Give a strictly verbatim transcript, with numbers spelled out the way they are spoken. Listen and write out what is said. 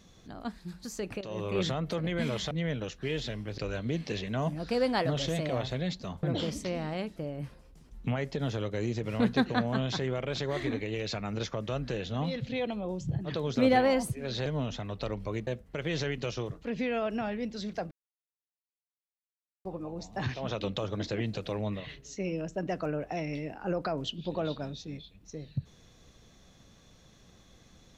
No, no sé qué Todos decir. Los santos ni ven los, ni ven los pies en vez de ambiente, si no, bueno, que venga lo no que sé sea. Qué va a ser esto. Lo que sea, ¿eh? Que... Maite no sé lo que dice, pero Maite como es Ibarres igual quiere que llegue San Andrés cuanto antes, ¿no? Y el frío no me gusta. ¿No te gusta? Mira, el frío? ves. Debemos anotar un poquito. ¿Prefieres el viento sur? Prefiero, no, el viento sur tampoco me gusta. Estamos atontados con este viento todo el mundo. Sí, bastante a color, eh, alocaos, un poco alocaos, sí, sí.